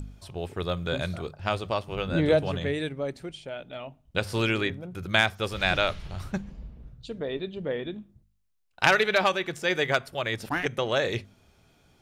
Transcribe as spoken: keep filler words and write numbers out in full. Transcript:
possible for them to end with? How's it possible for them to end with twenty? You got debated by Twitch chat now. That's literally the, the math doesn't add up. Debated, debated. I don't even know how they could say they got twenty. It's a freaking delay.